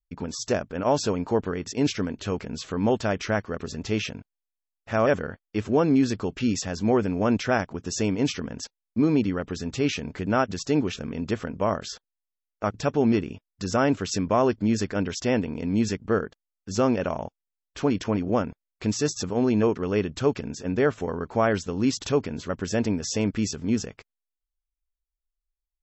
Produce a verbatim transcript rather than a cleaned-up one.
sequence step and also incorporates instrument tokens for multi-track representation. However, if one musical piece has more than one track with the same instruments, MuMIDI representation could not distinguish them in different bars. Octuple MIDI, designed for symbolic music understanding in MusicBird, Zung et al. twenty twenty-one, consists of only note-related tokens and therefore requires the least tokens representing the same piece of music.